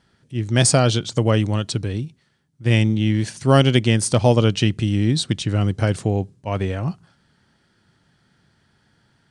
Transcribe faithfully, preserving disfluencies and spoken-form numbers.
you've massaged it to the way you want it to be, then you've thrown it against a whole lot of G P Us, which you've only paid for by the hour.